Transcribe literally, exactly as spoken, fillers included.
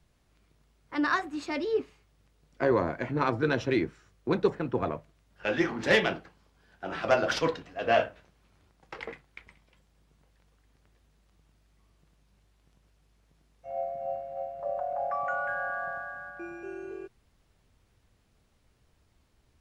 انا قصدي شريف. ايوه احنا قصدنا شريف وانتوا فهمتوا غلط. خليكم زي ما انتوا، انا هبلغ شرطه الاداب.